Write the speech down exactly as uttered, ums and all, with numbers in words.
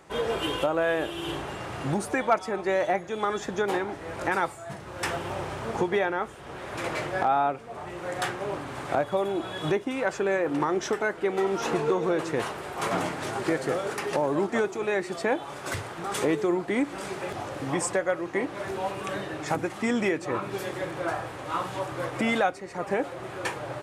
তাহলে বুঝতেই পারছেন যে একজন মানুষের জন্য এনাফ, খুবই এনাফ। আর এখন দেখি আসলে মাংসটা কেমন সিদ্ধ হয়েছে। ঠিক আছে, ও রুটিও চলে এসেছে। এই তো রুটি, বিশ টাকার রুটি, সাথে তিল দিয়েছে, তিল আছে সাথে।